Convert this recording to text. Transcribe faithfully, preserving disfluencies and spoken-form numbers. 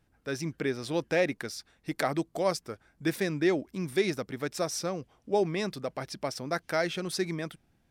das empresas lotéricas, Ricardo Costa defendeu, em vez da privatização, o aumento da participação da Caixa no segmento.